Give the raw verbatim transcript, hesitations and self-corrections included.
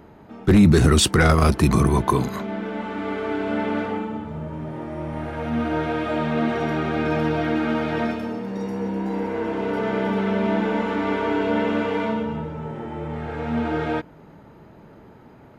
Príbeh rozpráva Tibor Vokov.